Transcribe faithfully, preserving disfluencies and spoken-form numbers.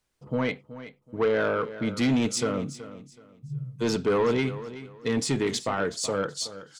point where we do need some visibility into the expired certs.